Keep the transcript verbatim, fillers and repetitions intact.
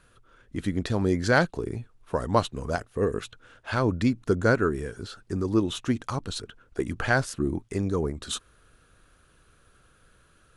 if you can tell me exactly, for I must know that first, how deep the gutter is in the little street opposite that you pass through in going to school.